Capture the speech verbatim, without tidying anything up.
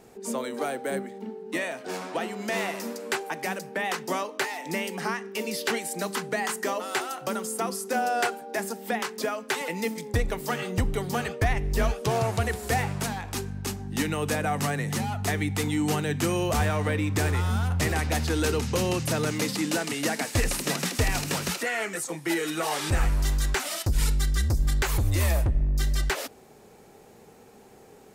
It's only right, baby. Yeah, why you mad? I got a bag, bro. Name hot in these streets, no Tabasco. But I'm so stubbed, that's a fact, yo. And if you think I'm frontin', you can run it back, yo. Go on, run it back. You know that I run it. Everything you wanna do, I already done it. And I got your little boo telling me she love me. I got this one, that one. Damn, it's gonna be a long night. Yeah.